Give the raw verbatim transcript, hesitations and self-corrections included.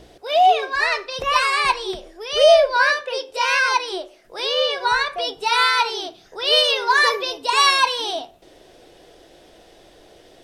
We want Big Daddy! We want Big Daddy! We want Big Daddy! We want Big Daddy!